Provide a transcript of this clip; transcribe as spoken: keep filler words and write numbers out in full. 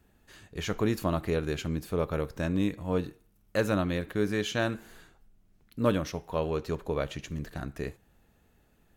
És akkor itt van a kérdés, amit fel akarok tenni, hogy ezen a mérkőzésen nagyon sokkal volt jobb Kovácsics, mint Kanté.